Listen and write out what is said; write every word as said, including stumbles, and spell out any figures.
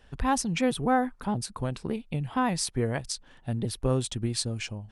The passengers were, consequently, in high spirits and disposed to be social.